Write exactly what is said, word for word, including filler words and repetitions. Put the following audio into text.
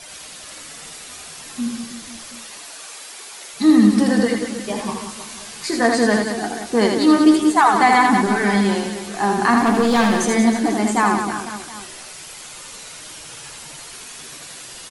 嗯，对对对，也好。是的，是的，是的，对，因为毕竟下午大家很多人也，嗯，安排不一样，有些人的课在下午嘛。